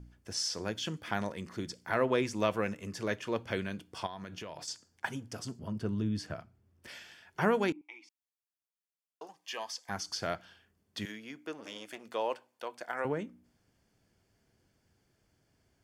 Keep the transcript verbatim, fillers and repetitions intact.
The selection panel includes Arroway's lover and intellectual opponent, Palmer Joss, and he doesn't want to lose her. Arroway Joss asks her, "Do you believe in God, Doctor Arroway?"